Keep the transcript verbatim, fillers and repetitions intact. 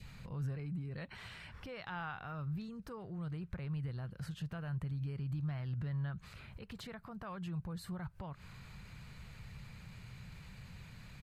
oserei dire, che ha vinto uno dei premi della Società Dante Alighieri di Melbourne e che ci racconta oggi un po' il suo rapporto